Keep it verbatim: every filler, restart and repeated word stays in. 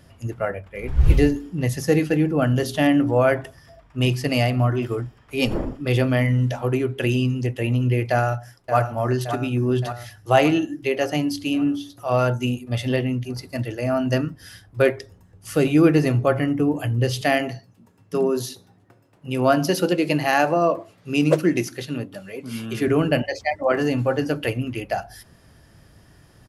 in the product, right? It is necessary for you to understand what makes an A I model good. Again, measurement, how do you train the training data, what models to be used. While data science teams or the machine learning teams, you can rely on them, but for you, it is important to understand those nuances so that you can have a meaningful discussion with them, right? Mm. If you don't understand what is the importance of training data,